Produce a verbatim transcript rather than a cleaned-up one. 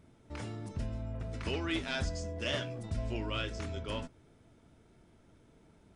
Lori asks them for rides in the golf.